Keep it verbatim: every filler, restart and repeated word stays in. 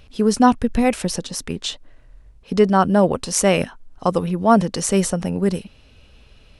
He was not prepared for such a speech. He did not know what to say, although he wanted to say something witty.